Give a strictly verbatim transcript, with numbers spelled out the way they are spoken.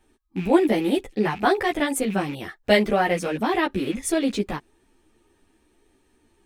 Bun venit la Banca Transilvania! Pentru a rezolva rapid solicitarea